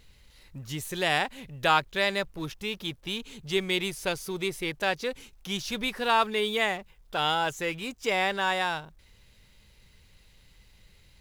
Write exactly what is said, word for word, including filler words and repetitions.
जिसलै डाक्टरै ने पुश्टी कीती जे मेरी सस्सु दी सेह्ता च किश बी खराबी नेईं ऐ तां असें गी चैन आया।